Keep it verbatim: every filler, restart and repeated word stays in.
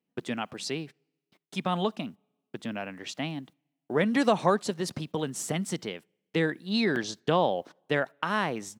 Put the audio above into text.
but do not perceive. Keep on looking, but do not understand. Render the hearts of this people insensitive, their ears dull, their eyes